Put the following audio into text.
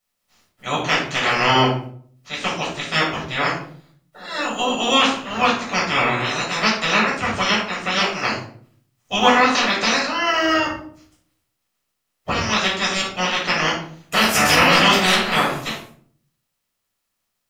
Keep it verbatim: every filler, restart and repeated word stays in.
Yo que, que ganó, se hizo justicia deportiva. Eh, hubo, hubo, hubo este control. El, el, el árbitro, el fallo, el fallo, no. Hubo errores arbitrales, eh, podemos decir que sí, puede que no. Pero si se lo vemos bien, no.